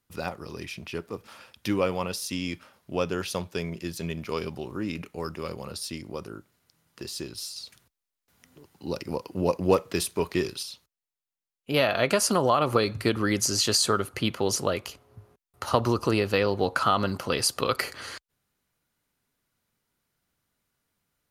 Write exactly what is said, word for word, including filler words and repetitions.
that relationship of, do I want to see whether something is an enjoyable read, or do I want to see whether this is like what what, what this book is? Yeah, I guess in a lot of ways, Goodreads is just sort of people's like publicly available commonplace book.